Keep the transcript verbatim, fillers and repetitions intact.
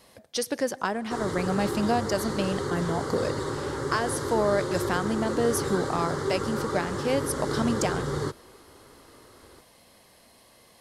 Just because I don't have a ring on my finger doesn't mean I'm not good. As for your family members who are begging for grandkids or coming down